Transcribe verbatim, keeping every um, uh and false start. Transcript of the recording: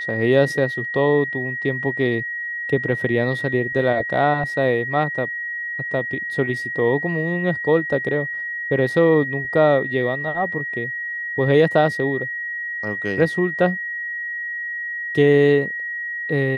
O sea, ella se asustó, tuvo un tiempo que, que prefería no salir de la casa, es más, hasta, hasta pi- solicitó como una escolta, creo, pero eso nunca llegó a nada porque pues ella estaba segura. Ok. Resulta que